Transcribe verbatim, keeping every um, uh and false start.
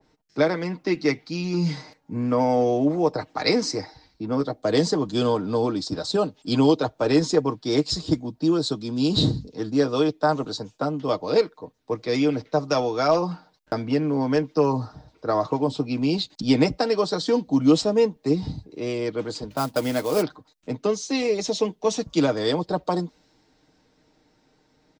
Claramente que aquí no hubo transparencia. Y no hubo transparencia porque no, no hubo licitación. Y no hubo transparencia porque ex ejecutivos de Soquimich el día de hoy estaban representando a Codelco. Porque había un staff de abogados, también en un momento trabajó con Soquimich. Y en esta negociación, curiosamente, eh, representaban también a Codelco. Entonces, esas son cosas que las debemos transparentar.